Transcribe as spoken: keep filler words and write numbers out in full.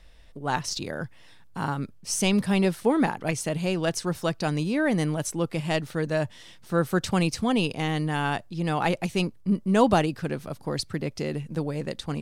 last year. Um, same kind of format. I said, hey, let's reflect on the year and then let's look ahead for the for, for twenty twenty. And, uh, you know, I, I think n- nobody could have, of course, predicted the way that twenty